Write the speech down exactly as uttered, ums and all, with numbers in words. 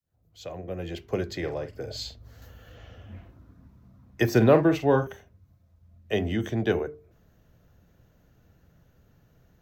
So I'm going to just put it to you like this. If the numbers work and you can do it,